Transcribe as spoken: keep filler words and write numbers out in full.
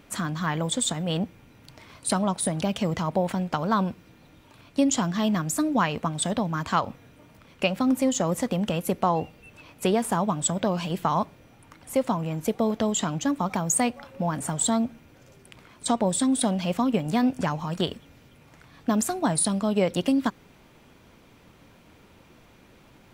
殘骸露出水面。上落船嘅橋頭部分倒冧。現場係南生圍宏水道碼頭。警方朝早七點幾接報，指一艘宏水道起火，消防員接報到場將火救熄，冇人受傷。初步相信起火原因有可疑。南生圍上個月已經發